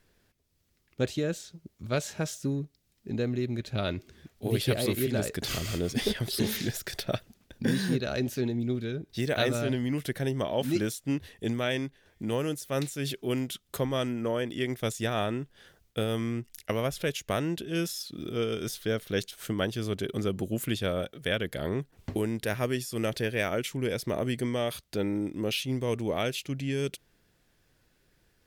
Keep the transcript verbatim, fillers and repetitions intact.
Matthias, was hast du in deinem Leben getan? Oh, Nicht ich habe so vieles jeder, getan, Hannes. Ich habe so vieles getan. Nicht jede einzelne Minute. Jede einzelne Minute kann ich mal auflisten. Nicht. In meinen neunundzwanzig und neun irgendwas Jahren. Ähm, aber was vielleicht spannend ist, äh, es wäre vielleicht für manche so de, unser beruflicher Werdegang. Und da habe ich so nach der Realschule erstmal Abi gemacht, dann Maschinenbau dual studiert.